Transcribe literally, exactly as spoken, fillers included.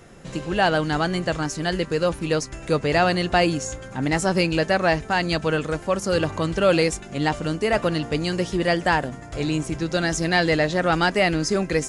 Articulada una banda internacional de pedófilos que operaba en el país. Amenazas de Inglaterra a España por el refuerzo de los controles en la frontera con el Peñón de Gibraltar. El Instituto Nacional de la Yerba Mate anunció un crecimiento